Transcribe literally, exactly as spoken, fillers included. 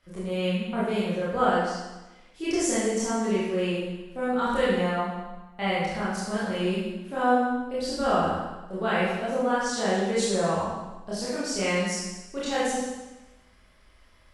with the name or vein of their blood, he descended talmudically from Othniel, and consequently from Ipsaboa, the wife of the last judge of Israel, a circumstance which had